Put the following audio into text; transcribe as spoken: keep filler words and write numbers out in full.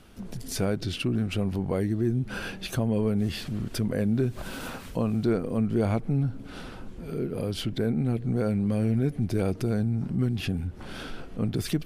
die Zeit des Studiums schon vorbei gewesen. Ich kam aber nicht zum Ende. Und, und wir hatten, als Studenten hatten wir ein Marionettentheater in München. Und das gibt